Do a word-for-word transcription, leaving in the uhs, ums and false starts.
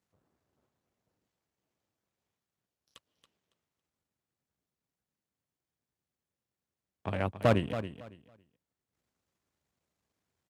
あ、やっぱり。